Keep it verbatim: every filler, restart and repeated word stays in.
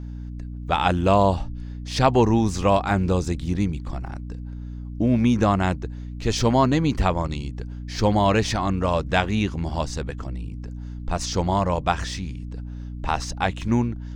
و الله شب و روز را اندازه گیری می کند. او می داند که شما نمی توانید شمارش آن را دقیق محاسبه کنید، پس شما را بخشید. پس اکنون